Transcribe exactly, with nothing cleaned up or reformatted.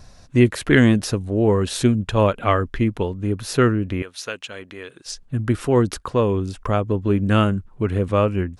The experience of war soon taught our people the absurdity of such ideas, and before its close probably none would have uttered